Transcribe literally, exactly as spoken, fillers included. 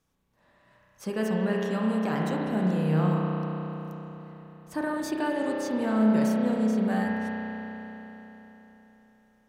제가 정말 기억력이 안 좋은 편이에요. 살아온 시간으로 치면 몇십 년이지만